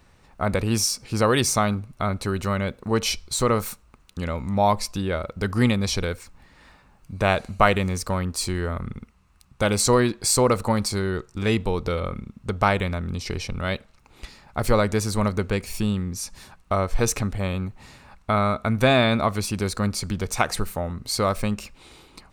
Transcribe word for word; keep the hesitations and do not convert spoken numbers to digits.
uh, that he's he's already signed uh, to rejoin it, which sort of, you know, mocks the uh, the green initiative that Biden is going to um, that is so, sort of going to label the the Biden administration, right? I feel like this is one of the big themes of his campaign. Uh, and then obviously there's going to be the tax reform. So I think